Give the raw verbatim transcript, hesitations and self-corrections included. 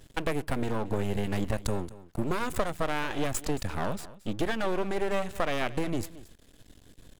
ndagika mirongo iri na ithatu kuma barabara ya State House ingira na urumirire bara ya Dennis